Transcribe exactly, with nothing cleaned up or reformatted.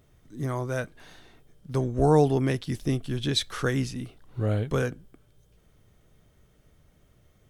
you know, that the world will make you think you're just crazy. Right. But